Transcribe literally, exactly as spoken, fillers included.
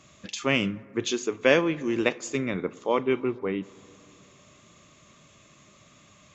a train, which is a very relaxing and affordable way